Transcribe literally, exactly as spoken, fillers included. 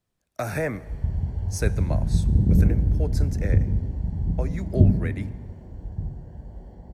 "Ahem," said the mouse with an important air. "Are you all ready?"